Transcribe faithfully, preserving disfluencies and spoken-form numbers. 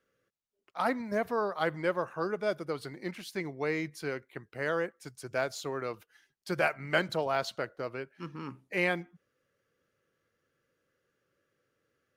I'm never, I've never heard of that. That that was an interesting way to compare it to, to that sort of, to that mental aspect of it. Mm-hmm. And